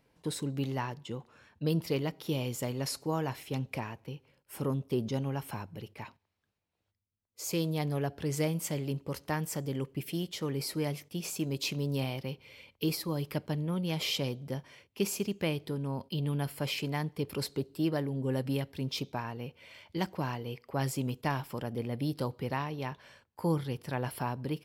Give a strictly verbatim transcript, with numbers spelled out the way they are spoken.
sul villaggio, mentre la chiesa e la scuola affiancate fronteggiano la fabbrica. Segnano la presenza e l'importanza dell'opificio le sue altissime ciminiere e i suoi capannoni a shed che si ripetono in un'affascinante prospettiva lungo la via principale, la quale, quasi metafora della vita operaia, corre tra la fabbrica